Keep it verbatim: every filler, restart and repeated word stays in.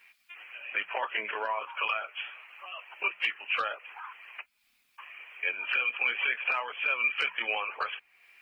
The parking garage collapsed with people trapped. And seven twenty-six, Tower seven fifty-one,